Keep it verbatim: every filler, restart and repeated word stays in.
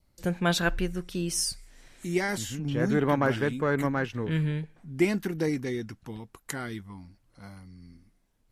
bastante mais rápido do que isso. E acho uhum. Já é do irmão mais velho para o irmão mais novo. Uhum. Dentro da ideia de pop caibam um,